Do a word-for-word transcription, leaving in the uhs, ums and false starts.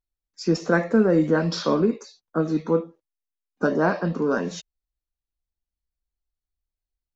Si es tracta d'aïllants sòlids, els hi pot tallar en rodanxes.